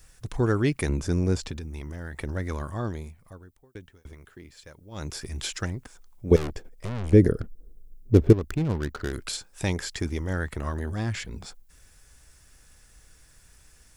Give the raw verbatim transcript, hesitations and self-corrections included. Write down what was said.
The Puerto Ricans enlisted in the American Regular Army are reported to have increased at once in strength, weight, and vigor. The Filipino recruits, thanks to the American Army rations.